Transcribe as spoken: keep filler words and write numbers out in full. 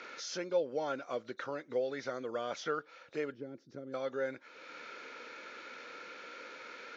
single one of the current goalies on the roster. David Johnson, Tommy Ahlgren,